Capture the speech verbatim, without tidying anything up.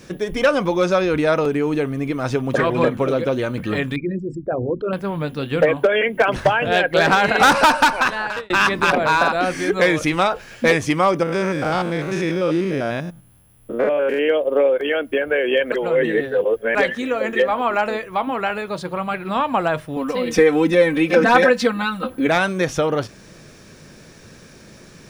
Tirando un poco de sabiduría a Rodrigo Guglielmini, que me hace mucho no, por, por la actualidad de mi club. Enrique necesita voto en este momento, yo no. Estoy en campaña. claro. claro. Encima, encima, doctor, ah, me ¿eh? Rodrigo, Rodrigo entiende bien. No, bien. Tranquilo, Enrique, vamos a hablar de, vamos a hablar del Consejo de la Mayoría. No vamos a hablar de fútbol. Sí. Se bulle, Enrique. Estaba presionando. Grandes zorros.